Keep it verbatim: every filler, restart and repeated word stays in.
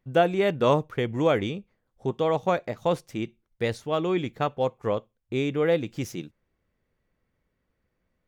আব্দালীয়ে দহ ফেব্ৰুৱাৰী সোতৰশ এষষ্ঠিত পেশ্বৱালৈ লিখা পত্ৰত এইদৰে লিখিছিল: